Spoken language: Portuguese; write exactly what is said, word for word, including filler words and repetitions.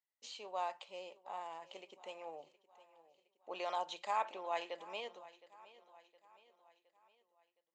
assistiu a, que- a- aquele que tem o, o Leonardo DiCaprio, A Ilha do Medo?